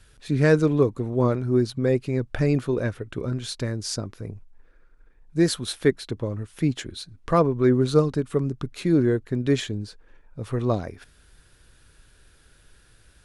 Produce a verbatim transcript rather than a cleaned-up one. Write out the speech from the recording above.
She had the look of one who is making a painful effort to understand something. This was fixed upon her features, and probably resulted from the peculiar conditions of her life.